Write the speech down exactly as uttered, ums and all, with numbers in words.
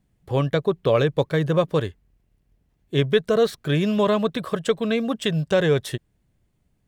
ଫୋନ୍‌ଟାକୁ ତଳେ ପକାଇଦେବା ପରେ, ଏବେ ତା'ର ସ୍କ୍ରିନ୍ ମରାମତି ଖର୍ଚ୍ଚକୁ ନେଇ ମୁଁ ଚିନ୍ତାରେ ଅଛି।